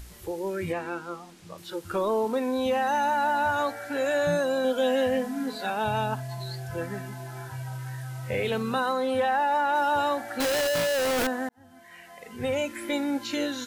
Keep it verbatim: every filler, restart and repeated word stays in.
Voor jou, wat zal komen jouw kleuren, zachte streek. Helemaal jouw kleuren. En ik vind je